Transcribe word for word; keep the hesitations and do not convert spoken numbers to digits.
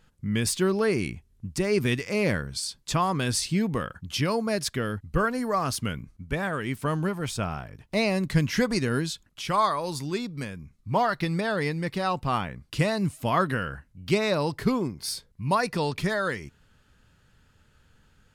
Mister Lee, David Ayers, Thomas Huber, Joe Metzger, Bernie Rossman, Barry from Riverside, and contributors Charles Liebman, Mark and Marion McAlpine, Ken Farger, Gail Kuntz, Michael Carey,